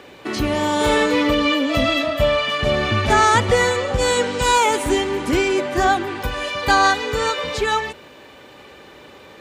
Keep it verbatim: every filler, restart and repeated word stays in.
Ta đứng im nghe rừng thì thầm, ta ngước trông